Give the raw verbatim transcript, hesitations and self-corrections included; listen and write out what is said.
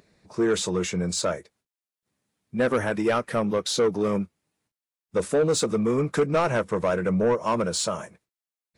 Clear solution in sight. Never had the outcome looked so gloom. The fullness of the moon could not have provided a more ominous sign.